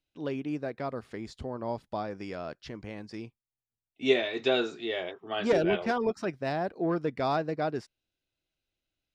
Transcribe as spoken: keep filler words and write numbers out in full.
lady that got her face torn off by the uh, chimpanzee? Yeah, it does. Yeah, it reminds yeah, me of that. Yeah, it kind of looks like that, or the guy that got his